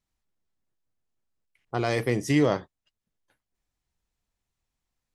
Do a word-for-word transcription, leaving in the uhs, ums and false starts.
A la defensiva.